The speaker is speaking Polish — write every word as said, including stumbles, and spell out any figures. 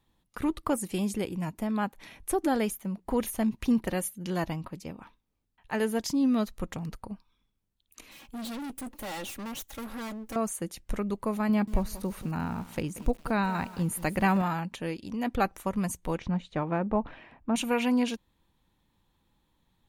Krótko, zwięźle i na temat, co dalej z tym kursem Pinterest dla rękodzieła. Ale zacznijmy od początku. Jeżeli Ty też masz trochę dosyć produkowania postów na Facebooka, Instagrama czy inne platformy społecznościowe, bo masz wrażenie, że